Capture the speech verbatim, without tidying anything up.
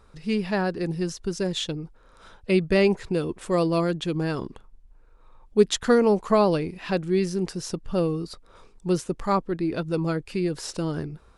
He had in his possession a banknote for a large amount, which Colonel Crawley had reason to suppose was the property of the Marquis of Steyne.